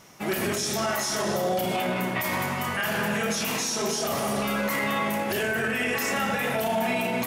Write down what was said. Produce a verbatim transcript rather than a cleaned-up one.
With your smile so warm and your cheeks so soft, there is nothing for me